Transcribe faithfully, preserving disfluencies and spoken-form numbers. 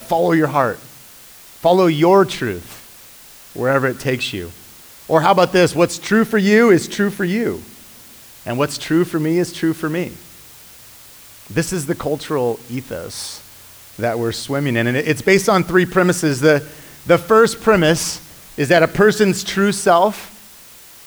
follow your heart. Follow your truth wherever it takes you. Or how about this? What's true for you is true for you. And what's true for me is true for me. This is the cultural ethos that we're swimming in. And it's based on three premises. The, the first premise is that a person's true self